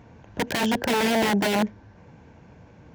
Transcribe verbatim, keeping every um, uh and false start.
покажи канал майдан